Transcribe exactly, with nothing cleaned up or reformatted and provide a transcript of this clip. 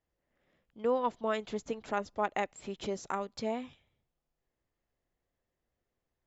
Know of more interesting transport app features out there?